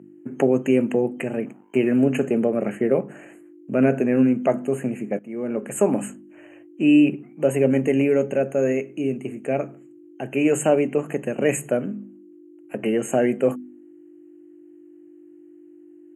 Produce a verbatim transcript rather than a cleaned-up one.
poco tiempo, que requieren mucho tiempo me refiero, van a tener un impacto significativo en lo que somos. Y básicamente el libro trata de identificar aquellos hábitos que te restan, aquellos hábitos